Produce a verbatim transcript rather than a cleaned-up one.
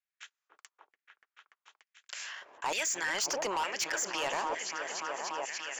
А я знаю, что ты мамочка Сбера.